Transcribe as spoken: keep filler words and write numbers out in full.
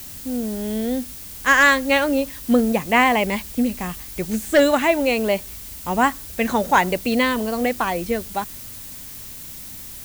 หืมอ่ะงั้นเอางี้มึงอยากได้อะไรไหมที่อเมริกาเดี๋ยวกูซื้อมาให้มึงเองเลยเอาปะเป็นของขวัญเดี๋ยวปีหน้ามึงก็ต้องได้ไปเชื่อกูปะ